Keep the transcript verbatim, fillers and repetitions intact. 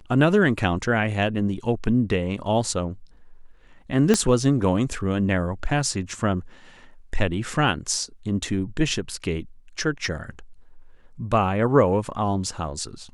Another encounter I had in the open day also, and this was in going through a narrow passage from Petty France into Bishopsgate churchyard, by a row of almshouses.